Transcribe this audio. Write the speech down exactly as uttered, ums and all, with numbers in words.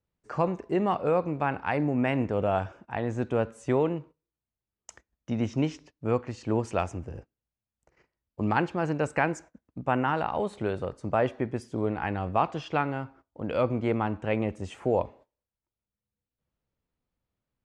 kommt immer irgendwann ein Moment oder eine Situation, die dich nicht wirklich loslassen will. Und manchmal sind das ganz banale Auslöser. Zum Beispiel bist du in einer Warteschlange und irgendjemand drängelt sich vor.